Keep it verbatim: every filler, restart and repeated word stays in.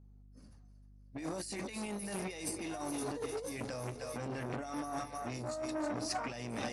We were sitting in the V I P lounge of the theater when the drama reached its climax.